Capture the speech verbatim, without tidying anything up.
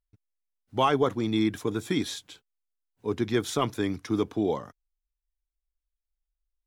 buy what we need for the feast, or to give something to the poor.